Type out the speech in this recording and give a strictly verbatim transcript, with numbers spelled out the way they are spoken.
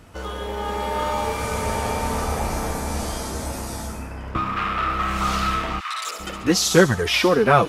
This servitor shorted out.